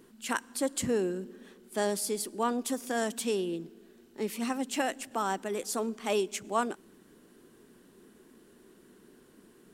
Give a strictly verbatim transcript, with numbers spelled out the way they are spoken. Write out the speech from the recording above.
chapter two, verses one to thirteen. And if you have a church Bible, it's on page one